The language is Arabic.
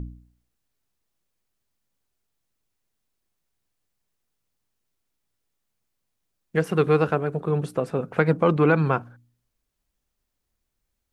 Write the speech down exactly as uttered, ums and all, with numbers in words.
يا اسطى الدكتور ده خلي بالك ممكن يكون مستقصدك. فاكر برضو لما